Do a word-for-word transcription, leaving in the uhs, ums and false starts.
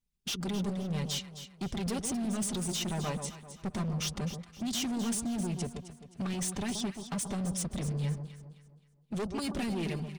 гребаный мяч, и придется мне вас разочаровать, потому что ничего у вас не выйдет, мои страхи останутся при мне. Вот мы и проверим,